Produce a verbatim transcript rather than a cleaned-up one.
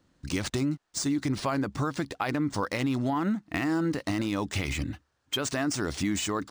Gifting? So you can find the perfect item for anyone and any occasion. Just answer a few short